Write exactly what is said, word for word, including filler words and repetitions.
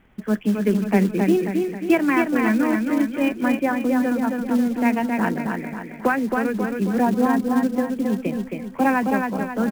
Networking seguitare iar mai apoi la nouăsprezece mai fi ambulanța la făcut întreaga sală, cu ajutorul de figura două ambulanțe utilite, Cora la Geofoto,